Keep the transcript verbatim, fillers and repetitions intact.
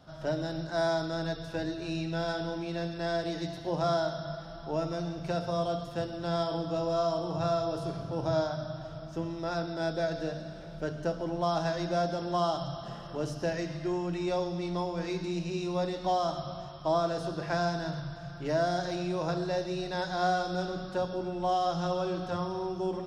فمن آمنت فالإيمان من النار عتقها، ومن كفرت فالنار بوارها وسحقها. ثم أما بعد، فاتقوا الله عباد الله، واستعدوا ليوم موعده ولقاه. قال سبحانه: يا أيها الذين آمنوا اتقوا الله ولتنظر